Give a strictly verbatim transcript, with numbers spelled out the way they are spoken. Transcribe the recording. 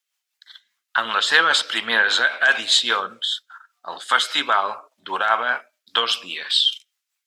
En les seves primeres edicions, el festival durava dos dies.